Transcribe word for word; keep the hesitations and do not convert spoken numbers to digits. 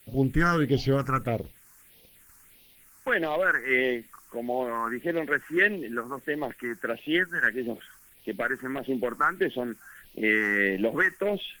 punteado y que se va a tratar? Bueno, a ver, eh, como dijeron recién, los dos temas que trascienden, aquellos que parecen más importantes, son eh, los vetos